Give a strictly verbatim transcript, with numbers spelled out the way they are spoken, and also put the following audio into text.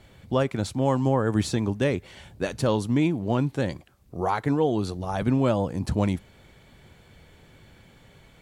liking us more and more every single day. That tells me one thing. Rock and roll is alive and well in twenty